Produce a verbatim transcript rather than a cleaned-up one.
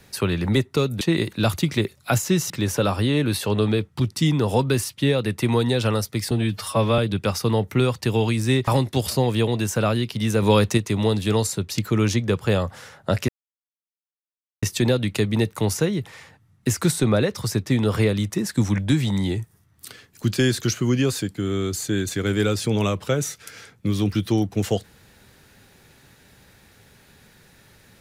sur les, les méthodes. L'article est assez... Les salariés le surnommaient Poutine, Robespierre, des témoignages à l'inspection du travail de personnes en pleurs, terrorisées. quarante pour cent environ des salariés qui disent avoir été témoins de violences psychologiques d'après un, un questionnaire du cabinet de conseil. Est-ce que ce mal-être, c'était une réalité ? Est-ce que vous le deviniez ? Écoutez, ce que je peux vous dire, c'est que ces, ces révélations dans la presse nous ont plutôt confortés